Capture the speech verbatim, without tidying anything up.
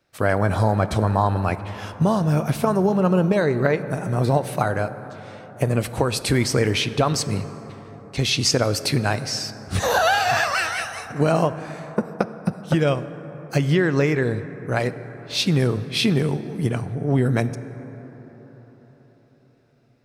Right, I went home, I told my mom, I'm like, Mom, I, I found the woman I'm gonna marry, right? And I was all fired up. And then of course, two weeks later, she dumps me because she said I was too nice. Well, you know, a year later, right, she knew, she knew, you know, we were meant